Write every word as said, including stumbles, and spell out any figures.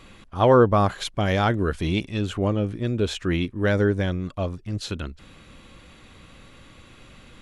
Auerbach's biography is one of industry rather than of incident.